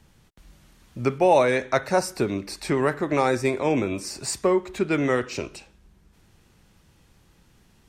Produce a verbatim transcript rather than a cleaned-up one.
The boy, accustomed to recognizing omens, spoke to the merchant.